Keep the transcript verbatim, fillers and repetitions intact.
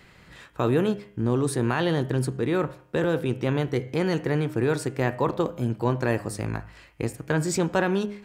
Fabioni no luce mal en el tren superior, pero definitivamente en el tren inferior se queda corto en contra de Josema. Esta transición para mí